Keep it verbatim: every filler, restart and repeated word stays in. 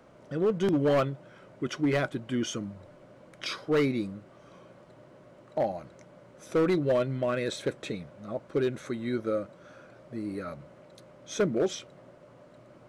And we'll do one which we have to do some trading on. thirty-one minus fifteen. I'll put in for you the, the um, symbols.